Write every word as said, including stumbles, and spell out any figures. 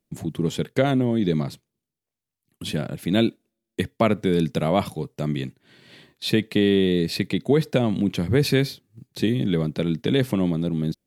un futuro cercano y demás. O sea, al final es parte del trabajo también. Sé que, sé que cuesta muchas veces, ¿sí? Levantar el teléfono, mandar un mensaje,